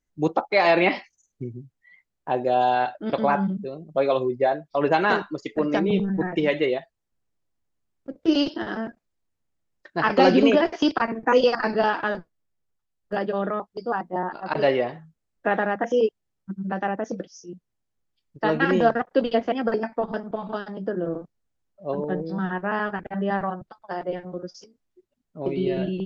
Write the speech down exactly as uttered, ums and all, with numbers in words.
butek ya airnya. Agak coklat mm-hmm. gitu. Apalagi kalau hujan. Kalau di sana meskipun Kacang ini putih aja ya. Putih. Uh, nah, ada juga nih, sih pantai yang agak agak jorok gitu ada. Ada ya. Rata-rata sih rata-rata sih bersih. Karena jorok tuh biasanya banyak pohon-pohon itu loh. Oh. Pohon cemara, kadang dia rontok, nggak ada yang ngurusin. Oh, jadi iya.